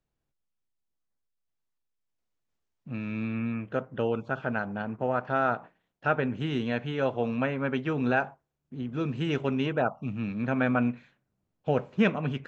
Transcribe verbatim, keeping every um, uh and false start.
อืมก็โดนซะขนาดนั้นเพราะว่าถ้าถ้าเป็นพี่ไงพี่ก็คงไม่ไม่ไปยุ่งแล้วอีรุ่นพี่คนนี้แบบอือหือทำไมมันโหดเหี้ยมอำมหิต